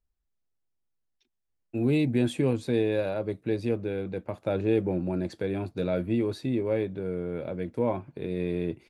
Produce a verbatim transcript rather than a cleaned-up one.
Oui, bien sûr, c'est avec plaisir de, de partager bon, mon expérience de la vie aussi, ouais, de, avec toi.